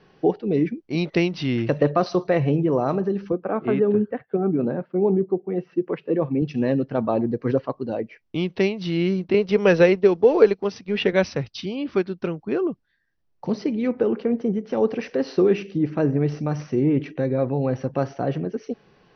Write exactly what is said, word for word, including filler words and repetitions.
Porto mesmo. Entendi. Que até passou perrengue lá, mas ele foi para fazer um intercâmbio, né? Foi um amigo que eu conheci posteriormente, né? No trabalho, depois da faculdade. Entendi, entendi. Mas aí deu boa? Ele conseguiu chegar certinho? Foi tudo tranquilo? Conseguiu, pelo que eu entendi, tinha outras pessoas que faziam esse macete, pegavam essa passagem, mas assim,